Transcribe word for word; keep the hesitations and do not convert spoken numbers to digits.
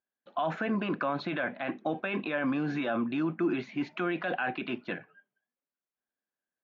It has often been considered an open-air museum due to its historical architecture.